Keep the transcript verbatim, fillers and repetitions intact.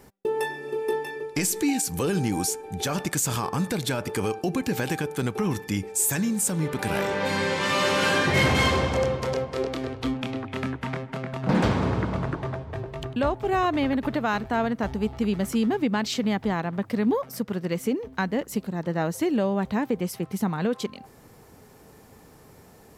S B S World News ජාතික සහ අන්තර්ජාතිකව ඔබට වැදගත් වන ප්‍රවෘත්ති සැනින් සමීප කරයි. ලෝපුරා මේ වෙනකොට වාර්තාවන තතුවිත්ති විමසීම විමර්ශනය අපි ආරම්භ කරමු. සුපුරුදු ලෙසින් අද සිකුරාදා දවසේ ලෝ වටා විදේශ විත්ති සමාලෝචනය.